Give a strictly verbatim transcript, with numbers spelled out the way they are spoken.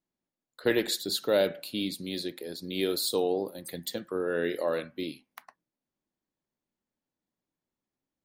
Critics described Key's music as neo-soul and contemporary R and B.